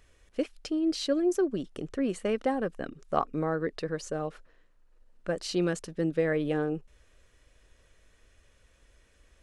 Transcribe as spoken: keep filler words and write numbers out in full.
Fifteen shillings a week and three saved out of them, thought Margaret to herself. But she must have been very young.